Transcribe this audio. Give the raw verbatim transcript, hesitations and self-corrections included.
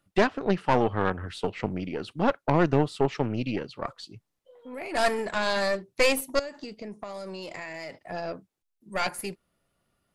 definitely follow her on her social medias. What are those social medias, Roxy? Right, on uh, Facebook, you can follow me at uh, Roxy